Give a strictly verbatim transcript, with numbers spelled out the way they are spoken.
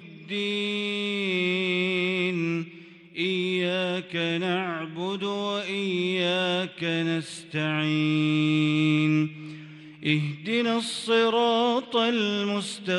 الدين إياك نعبد وإياك نستعين اهدنا الصراط المستقيم